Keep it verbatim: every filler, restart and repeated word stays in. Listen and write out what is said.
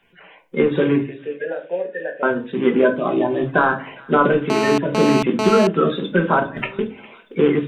en solicitud de la Corte, la Cancillería todavía no está, no ha recibido esa solicitud, entonces pues hasta que eh,